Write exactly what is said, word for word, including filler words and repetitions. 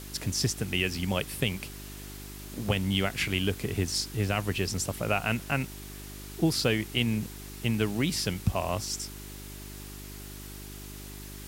as consistently as you might think when you actually look at his his averages and stuff like that. And and also in in the recent past,